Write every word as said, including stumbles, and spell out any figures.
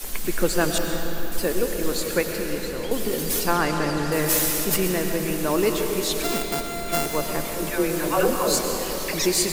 Because I'm so look, he was twenty years old at the time, and uh, he didn't have any knowledge of history and what happened during the Holocaust. And this is